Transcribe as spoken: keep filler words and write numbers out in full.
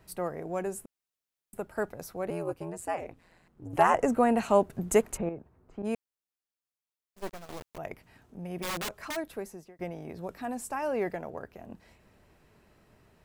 story? What is the purpose? What are you looking to say? That is going to help dictate to you what they're going to look like. Maybe what color choices you're going to use, what kind of style you're going to work in.